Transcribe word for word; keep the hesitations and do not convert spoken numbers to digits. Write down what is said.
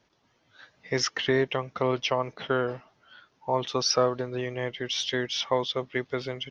His great-uncle John Kerr also served in the United States House of Representatives.